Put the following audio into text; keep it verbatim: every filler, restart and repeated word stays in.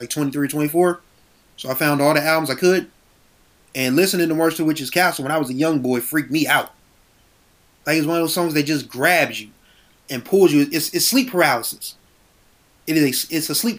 like twenty-three, twenty-four. So I found all the albums I could. And listening to March to the Witch's Castle when I was a young boy freaked me out. Like, it's one of those songs that just grabs you and pulls you. It's, it's sleep paralysis. It is a, it's a sleep